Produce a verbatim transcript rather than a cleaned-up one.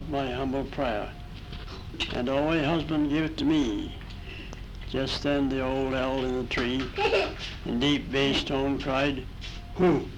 My humble prayer. And the Holy Husband give it to me. Just then the old owl in the tree, in deep bass tone, cried, "Who?"